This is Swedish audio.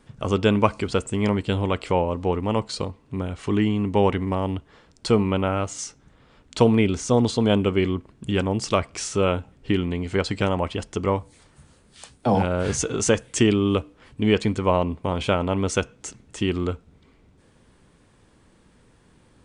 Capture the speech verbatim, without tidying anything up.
Alltså den backuppsättningen, om vi kan hålla kvar Borgman också. Med Folin, Borgman, Tummenäs, Tom Nilsson som jag ändå vill ge någon slags eh, hyllning. För jag tycker han har varit jättebra. Ja. Eh, sett till, nu vet jag inte vad han, vad han tjänar, men sett till